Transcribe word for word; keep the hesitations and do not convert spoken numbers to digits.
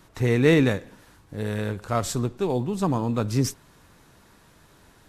T L ile e, karşılıklı olduğu zaman onda cins